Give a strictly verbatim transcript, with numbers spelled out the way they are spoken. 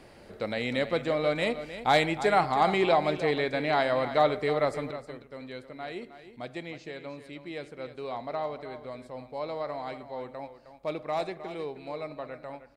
ఈ నేపథ్యంలోనే ఆయన ఇచ్చిన హామీలు అమలు చేయలేదని ఆయా వర్గాలు తీవ్ర అసంతృప్తి వ్యక్తం చేస్తున్నాయి. మద్య నిషేధం, సిపిఎస్ రద్దు, అమరావతి విధ్వంసం, పోలవరం ఆగిపోవటం, పలు ప్రాజెక్టులు మూలన పడటం,